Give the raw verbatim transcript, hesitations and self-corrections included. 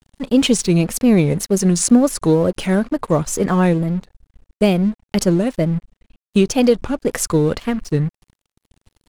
An interesting experience was in a small school at Carrickmacross in Ireland. Then, at eleven, he attended public school at Hampton.